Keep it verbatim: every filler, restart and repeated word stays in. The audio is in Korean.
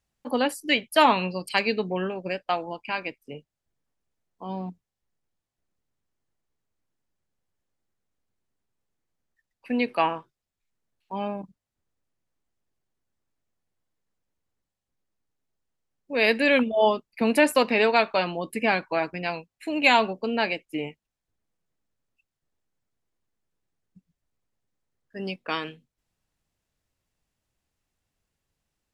그럴 수도 있죠. 그래서 자기도 모르고 그랬다고 그렇게 하겠지. 어, 그니까. 어, 뭐 애들을 뭐 경찰서 데려갈 거야, 뭐 어떻게 할 거야. 그냥 훈계하고 끝나겠지. 그니까.